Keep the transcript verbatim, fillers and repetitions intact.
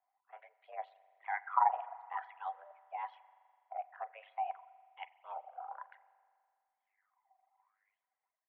I've been piercing pericardium, vesicle root gastric, and it could be fatal if moved a lot.